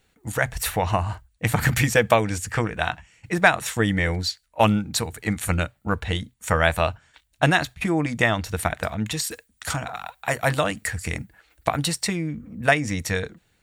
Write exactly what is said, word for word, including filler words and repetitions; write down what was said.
repertoire, if I could be so bold as to call it that, is about three meals on sort of infinite repeat forever. And that's purely down to the fact that I'm just kind of, I, I like cooking, but I'm just too lazy to